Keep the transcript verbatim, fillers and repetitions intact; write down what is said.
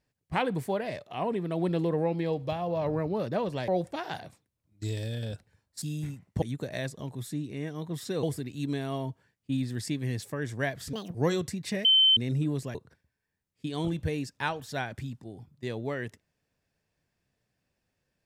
Probably before that. I don't even know when the Little Romeo Bow Wow run was. That was like oh five. Yeah. He, you could ask Uncle C and Uncle Silk. Posted the email. He's receiving his first rap royalty check. And then he was like, he only pays outside people their worth.